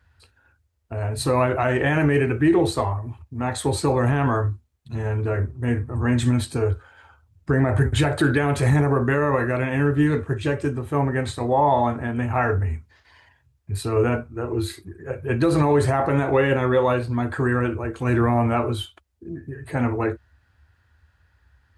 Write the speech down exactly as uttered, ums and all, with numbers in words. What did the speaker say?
And so I, I animated a Beatles song, Maxwell Silver Hammer, and I made arrangements to bring my projector down to Hanna-Barbera. I got an interview and projected the film against the wall, and, and they hired me. And so that that was, it doesn't always happen that way. And I realized in my career, like later on, that was kind of like